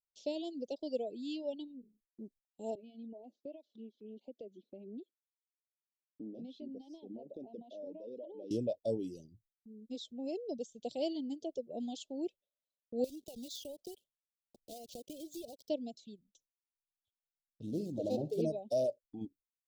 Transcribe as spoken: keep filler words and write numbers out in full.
فعلًا بتاخد رأيي وأنا م م آه، يعني مؤثّرة في ال في الحتّة دي، فاهمني؟ مش ماشي، إن بس أنا ممكن أبقى تبقى مشهورة دايرة وخلاص. قليلة أوي يعني. مش مهم، بس تخيّل إن أنت تبقى مشهور وأنت مش شاطر، آآ فتأذي أكتر ما تفيد. ليه؟ ما أنا استفدت ممكن إيه بقى؟ أبقى م